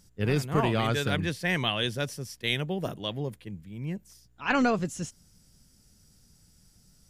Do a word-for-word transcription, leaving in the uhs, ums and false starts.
It is know. pretty I mean, awesome. I'm just saying, Molly, is that sustainable, that level of convenience? I don't know if it's sustainable.